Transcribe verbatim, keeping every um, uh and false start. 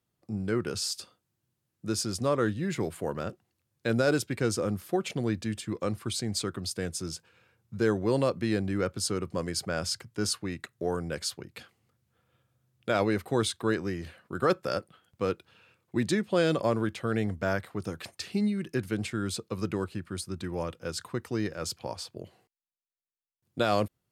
noticed, this is not our usual format, and that is because, unfortunately, due to unforeseen circumstances, there will not be a new episode of Mummy's Mask this week or next week. Now, we of course greatly regret that, but we do plan on returning back with our continued adventures of the Doorkeepers of the Duat as quickly as possible. Now,